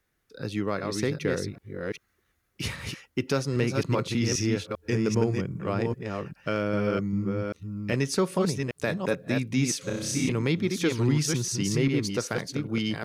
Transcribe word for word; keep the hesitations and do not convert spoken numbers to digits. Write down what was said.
as you rightly say, Jerry, it doesn't make it much easier in the moment, right? Um, and it's so funny that, that the, these, you know, maybe it's just recency, maybe it's the fact that we